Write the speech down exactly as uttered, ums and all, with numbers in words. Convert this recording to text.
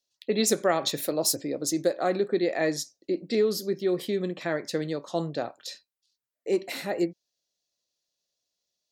it is a branch of philosophy, obviously, but I look at it as it deals with your human character and your conduct. It, ha- it